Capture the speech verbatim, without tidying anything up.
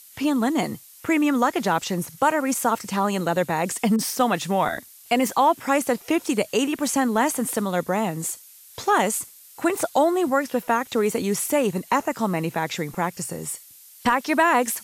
European linen, premium luggage options, buttery soft Italian leather bags, and so much more. And is all priced at fifty to eighty percent less than similar brands. Plus, Quince only works with factories that use safe and ethical manufacturing practices. Pack your bags